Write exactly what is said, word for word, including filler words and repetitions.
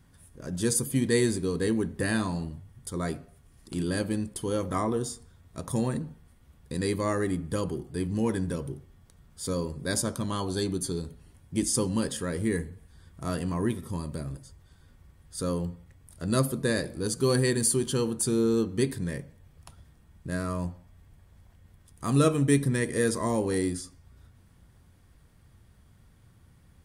Uh, just a few days ago, they were down to like eleven, twelve dollars a coin, and they've already doubled. They've more than doubled. So that's how come I was able to get so much right here uh, in my Rika coin balance. So enough with that. Let's go ahead and switch over to BitConnect. Now, I'm loving BitConnect as always.